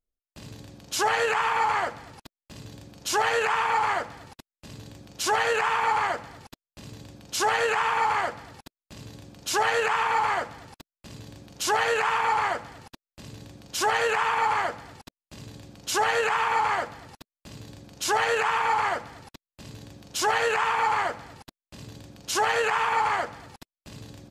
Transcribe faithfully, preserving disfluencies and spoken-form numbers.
Traitor! Traitor! Traitor! Traitor! Traitor! Traitor! Traitor! Traitor! Traitor! Traitor! Traitor!